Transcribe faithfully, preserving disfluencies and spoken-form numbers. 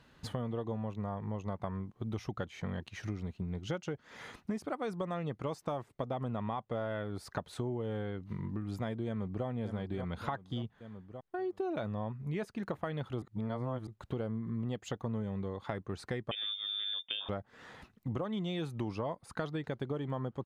Swoją drogą można, można tam doszukać się jakichś różnych innych rzeczy. No i sprawa jest banalnie prosta. Wpadamy na mapę z kapsuły, znajdujemy bronię, znajdujemy haki. No i tyle, no. Jest kilka fajnych rozwiązań, które mnie przekonują do Hyperscape'a. Broni nie jest dużo. Z każdej kategorii mamy po